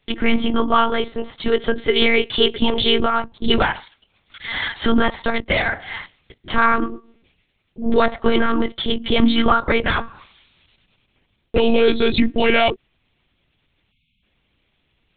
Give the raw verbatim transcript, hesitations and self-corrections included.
granting a law license to its subsidiary K P M G Law U S. So let's start there. Tom, what's going on with K P M G Law right now? Well, Liz, as you point out,